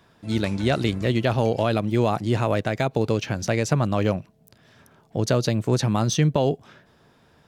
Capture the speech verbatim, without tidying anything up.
二零二一年一月一號，我係林耀華，以下為大家報道詳細嘅新聞內容。澳洲政府尋晚宣布，